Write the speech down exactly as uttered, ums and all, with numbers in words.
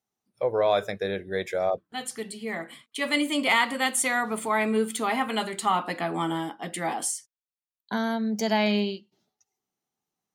overall, I think they did a great job. That's good to hear. Do you have anything to add to that, Sarah, before I move to, I have another topic I want to address. Um, did I